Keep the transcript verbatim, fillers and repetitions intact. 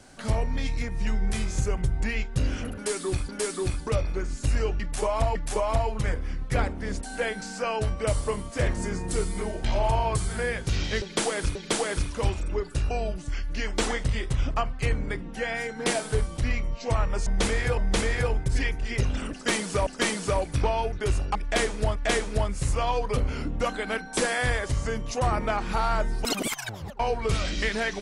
Call me if you need some dick. Little, little brother Silky ball ballin'. Got this thing sold up from Texas to New Orleans. And West, West Coast with fools get wicked. I'm in the game hella deep, trying to meal, meal ticket. Things are, things are boulders. I'm A one, A one soda. Ducking the task and trying to hide bowlers and hang